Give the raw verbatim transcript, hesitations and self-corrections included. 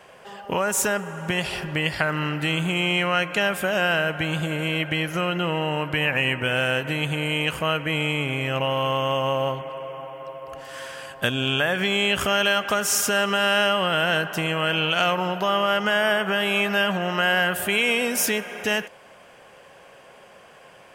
وسبح بحمده وكفى به بذنوب عباده خبيرا الذي خلق السماوات والأرض وما بينهما في ستة